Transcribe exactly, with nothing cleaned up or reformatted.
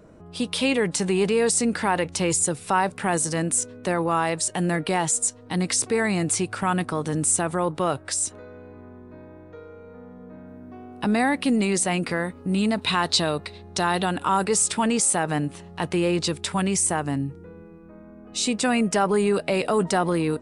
He catered to the idiosyncratic tastes of five presidents, their wives, and their guests, an experience he chronicled in several books. American news anchor Nina Pachoke died on August twenty-seventh at the age of twenty-seven. She joined W A O W